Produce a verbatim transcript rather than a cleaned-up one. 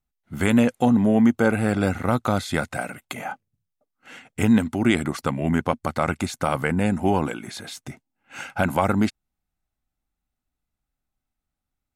Vene on muumiperheelle rakas ja tärkeä. Ennen purjehdusta muumipappa tarkistaa veneen huolellisesti. Hän varmistaa,